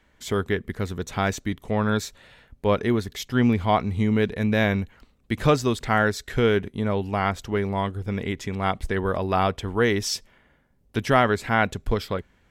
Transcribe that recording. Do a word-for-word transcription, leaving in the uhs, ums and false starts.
circuit because of its high-speed corners, but it was extremely hot and humid. And then because those tires could, you know, last way longer than the eighteen laps they were allowed to race, the drivers had to push like